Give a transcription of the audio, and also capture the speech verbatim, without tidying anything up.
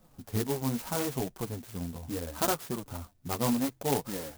대부분 사에서 오 퍼센트 정도 예. 하락세로 다 마감을 했고 예.